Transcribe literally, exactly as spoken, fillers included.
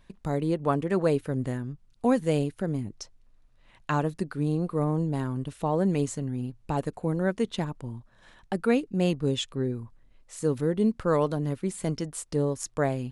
The party had wandered away from them, or they from it. Out of the green-grown mound of fallen masonry by the corner of the chapel, a great maybush grew, silvered and pearled on every scented still spray.